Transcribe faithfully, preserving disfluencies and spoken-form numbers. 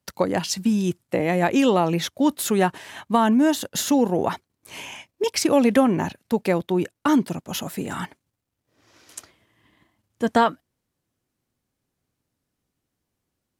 matkoja, sviittejä ja illalliskutsuja, vaan myös surua. Miksi Olli Donner tukeutui antroposofiaan? Tota,